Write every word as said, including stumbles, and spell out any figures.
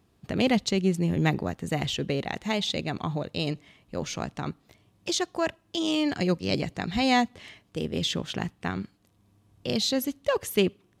érettségizni, hogy megvolt az első bérelt helységem, ahol én jósoltam. És akkor én a jogi egyetem helyett tévésós lettem. És ez egy tök szép